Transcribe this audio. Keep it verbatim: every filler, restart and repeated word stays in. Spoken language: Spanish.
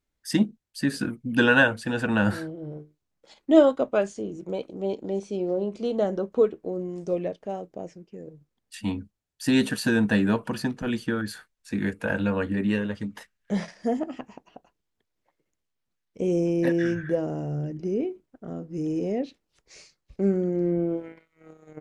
Sí, sí, sí, de la nada, sin hacer nada. Mm, no, capaz sí, me, me, me sigo inclinando por un dólar cada paso que doy. Sí, sí, de hecho el setenta y dos por ciento eligió eso, así que está en la mayoría de la gente. Eh, dale, a ver. Mm,